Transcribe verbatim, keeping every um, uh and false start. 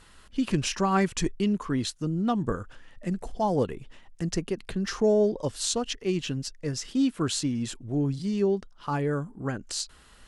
He can strive to increase the number and quality and to get control of such agents as he foresees will yield higher rents.